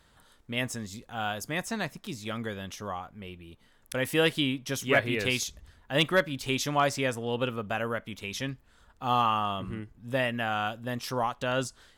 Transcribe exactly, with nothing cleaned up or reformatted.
Manson's uh, is Manson. I think he's younger than Sherratt, maybe, but I feel like he just yeah, reputation. He I think reputation wise, he has a little bit of a better reputation um, mm-hmm. than uh, than Sherratt does.